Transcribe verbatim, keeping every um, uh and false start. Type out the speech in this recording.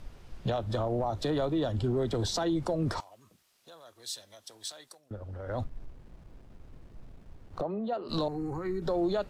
又又或者有啲人叫佢做西宮琴，因為佢成日做西宮娘娘。咁一路去到一